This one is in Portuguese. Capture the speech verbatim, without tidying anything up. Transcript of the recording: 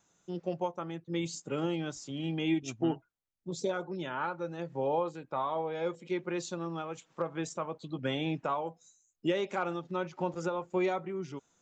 um comportamento meio estranho, assim, meio, tipo, uhum. não sei, agoniada, nervosa e tal. E aí eu fiquei pressionando ela, tipo, pra ver se tava tudo bem e tal. E aí, cara, no final de contas, ela foi abrir o jogo.